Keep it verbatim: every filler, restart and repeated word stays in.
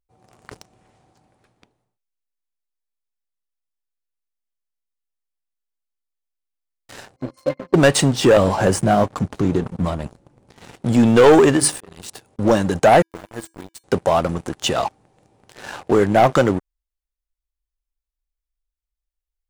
The second dimension gel has now completed running. You know it is finished when the diaphragm has reached the bottom of the gel. We're now going to